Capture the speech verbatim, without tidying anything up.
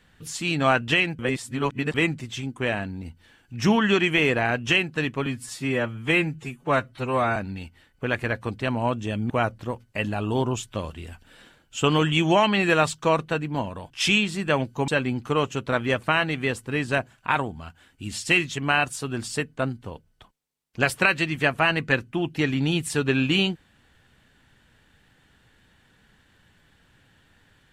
Sino, agente di venticinque anni. Giulio Rivera, agente di polizia, ventiquattro anni. Quella che raccontiamo oggi a quattro è la loro storia. Sono gli uomini della scorta di Moro, uccisi da un comune all'incrocio tra via Fani e via Stresa a Roma, il sedici marzo del settantotto. La strage di via Fani per tutti è l'inizio dell'in